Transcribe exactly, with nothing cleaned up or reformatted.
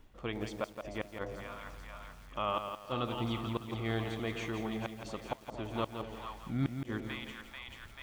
putting this back together. Uh, another thing you can look in here and just make sure when you have this apart, there's no, no major, major